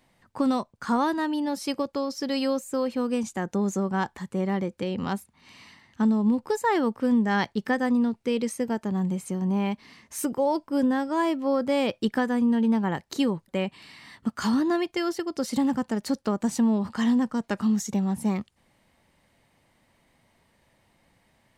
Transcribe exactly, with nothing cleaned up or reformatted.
この川波の仕事をする様子を表現した銅像が建てられています。あの木材を組んだいかだに乗っている姿なんですよね。すごく長い棒でいかだに乗りながら木を折って、まあ、川波というお仕事を知らなかったらちょっと私もわからなかったかもしれません。